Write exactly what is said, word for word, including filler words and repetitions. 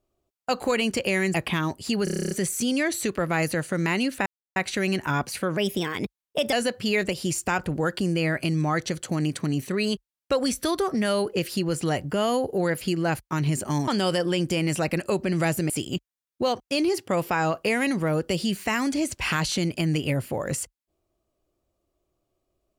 According to Aaron's account, he was the senior supervisor for manufacturing and ops for Raytheon. It does appear that he stopped working there in March of twenty twenty-three, but we still don't know if he was let go or if he left on his own. I don't know that LinkedIn is like an open resume. Well, in his profile, Aaron wrote that he found his passion in the Air Force.